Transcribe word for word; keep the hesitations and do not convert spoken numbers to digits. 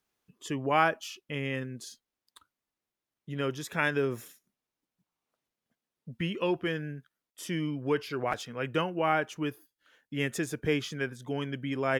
to watch and, you know, just kind of be open to what you're watching. Like, don't watch with the anticipation that it's going to be like